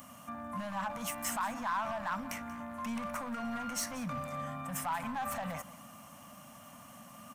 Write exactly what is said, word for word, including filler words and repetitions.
Da habe ich zwei Jahre lang Bildkolumnen geschrieben. Das war immer verlässlich.